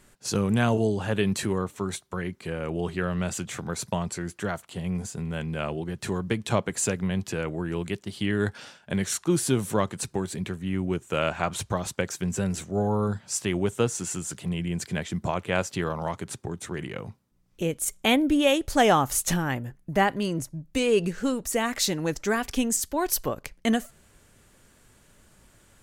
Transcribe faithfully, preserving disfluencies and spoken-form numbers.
So now we'll head into our first break. Uh, we'll hear a message from our sponsors, DraftKings, and then uh, we'll get to our big topic segment uh, where you'll get to hear an exclusive Rocket Sports interview with uh, Habs prospects Vinzenz Rohrer. Stay with us. This is the Canadiens Connection podcast here on Rocket Sports Radio. It's N B A playoffs time. That means big hoops action with DraftKings Sportsbook, an